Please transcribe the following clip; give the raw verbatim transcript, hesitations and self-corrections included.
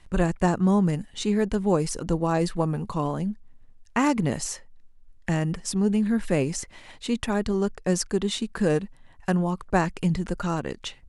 But at that moment she heard the voice of the wise woman calling, "Agnes!" And, smoothing her face, she tried to look as good as she could and walked back into the cottage.